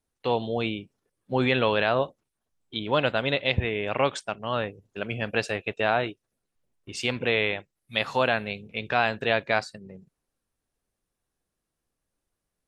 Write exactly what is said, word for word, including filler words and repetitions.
todo muy, muy bien logrado. Y bueno, también es de Rockstar, ¿no? De, de la misma empresa de G T A y, y siempre mejoran en, en cada entrega que hacen.